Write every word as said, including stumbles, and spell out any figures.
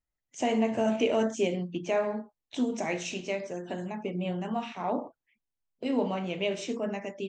在那个第二间比较住宅区这样子，可能那边没有那么好，因为我们也没有去过那个地